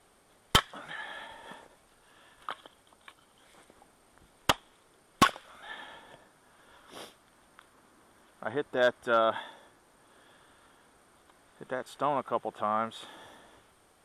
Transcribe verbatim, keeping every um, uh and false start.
I hit that uh, hit that stone a couple times.